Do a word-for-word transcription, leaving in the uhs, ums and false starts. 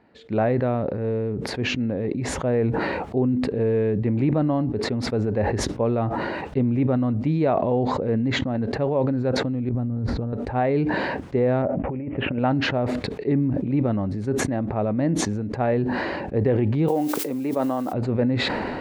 leider äh, zwischen äh, Israel und äh, dem Libanon beziehungsweise der Hisbollah im Libanon, die ja auch äh, nicht nur eine Terrororganisation im Libanon ist, sondern Teil der politischen Landschaft im Libanon. Sie sitzen ja im Parlament, sie sind Teil äh, der Regierung im Libanon. Also wenn ich